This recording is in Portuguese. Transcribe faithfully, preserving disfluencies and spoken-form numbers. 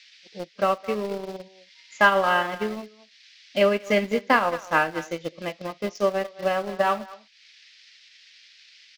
o próprio salário é oitocentos e tal, sabe? Ou seja, como é que uma pessoa vai, vai alugar um